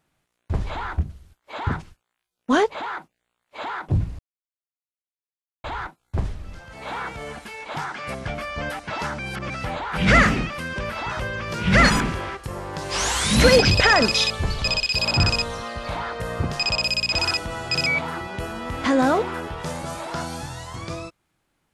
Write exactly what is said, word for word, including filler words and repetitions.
What? Straight punch! Hello?